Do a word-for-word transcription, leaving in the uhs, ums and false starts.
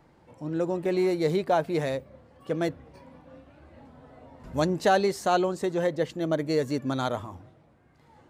उन लोगों के लिए यही काफ़ी है कि मैं उनचालीस सालों से जो है जश्न मर्ग यजीद मना रहा हूँ।